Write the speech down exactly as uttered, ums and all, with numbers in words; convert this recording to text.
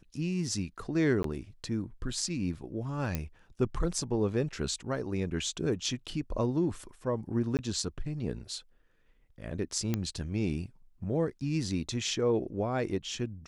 easy clearly to perceive why the principle of interest, rightly understood, should keep aloof from religious opinions. And it seems to me more easy to show why it should